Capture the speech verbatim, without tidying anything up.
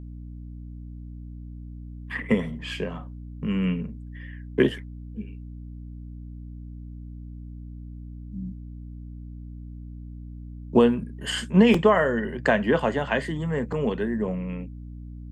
嘿，是啊，嗯，非常嗯，嗯。我是那一段儿感觉好像还是因为跟我的这种